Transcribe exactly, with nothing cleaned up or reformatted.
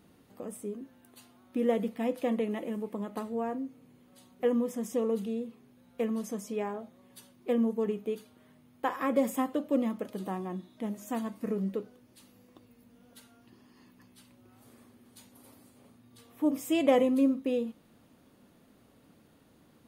Qasim, bila dikaitkan dengan ilmu pengetahuan, ilmu sosiologi, ilmu sosial, ilmu politik, tak ada satupun yang bertentangan dan sangat beruntut. Fungsi dari mimpi